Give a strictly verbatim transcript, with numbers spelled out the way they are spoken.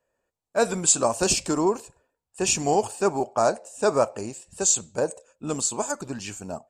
Ad mesleɣ tacekrurt, tacmuxt, tabuqalt, tabaqit, tasebbalt, lmesbeḥ akked lǧefna.